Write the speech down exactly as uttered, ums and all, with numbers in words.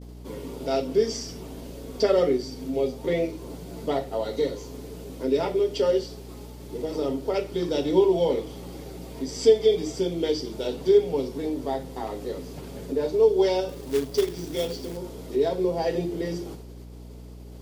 that these terrorists must bring back our girls. And they have no choice, because I'm quite pleased that the whole world is singing the same message, that they must bring back our girls. And there's nowhere they take these girls to. They have no hiding place.